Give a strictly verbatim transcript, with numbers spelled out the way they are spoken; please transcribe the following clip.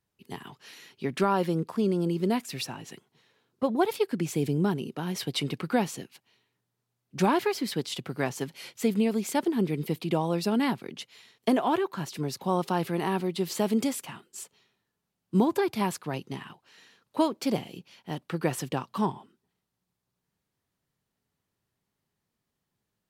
now. You're driving, cleaning, and even exercising. But what if you could be saving money by switching to Progressive? Drivers who switch to Progressive save nearly seven hundred fifty dollars on average, and auto customers qualify for an average of seven discounts. Multitask right now. Quote today at progressive dot com.